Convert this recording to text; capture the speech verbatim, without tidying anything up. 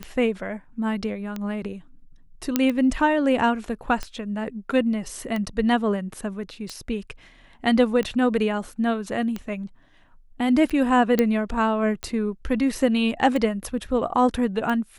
favor, my dear young lady, to leave entirely out of the question that goodness and benevolence of which you speak, and of which nobody else knows anything, and if you have it in your power to produce any evidence which will alter the